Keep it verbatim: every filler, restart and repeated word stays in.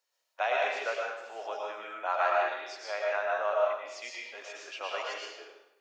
Beide Flotten fuhren nun parallel zueinander in südöstlicher Richtung.